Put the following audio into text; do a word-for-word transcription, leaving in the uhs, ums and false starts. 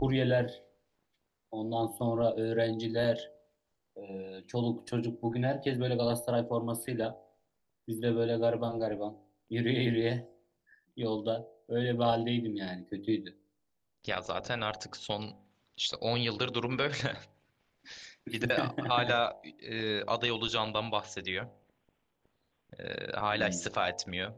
kuryeler, ondan sonra öğrenciler, e, çoluk çocuk. Bugün herkes böyle Galatasaray formasıyla. Biz de böyle gariban gariban yürüye yürüye yolda. Öyle bir haldeydim yani. Kötüydü. Ya zaten artık son işte on yıldır durum böyle. Bir de hala e, aday olacağından bahsediyor. E, hala Hmm. istifa etmiyor.